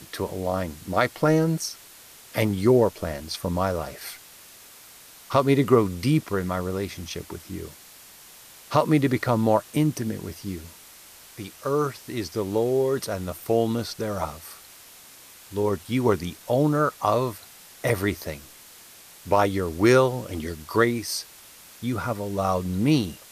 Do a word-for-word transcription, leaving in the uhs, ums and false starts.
to align my plans and your plans for my life. Help me to grow deeper in my relationship with you. Help me to become more intimate with you. The earth is the Lord's and the fullness thereof. Lord, you are the owner of everything. By your will and your grace, you have allowed me